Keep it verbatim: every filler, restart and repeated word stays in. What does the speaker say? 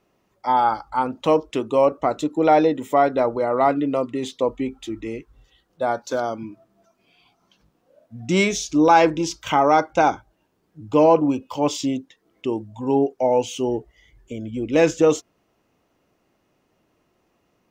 uh, and talk to God, particularly the fact that we are rounding up this topic today, that um, this life, this character, God will cause it to grow also in you. Let's just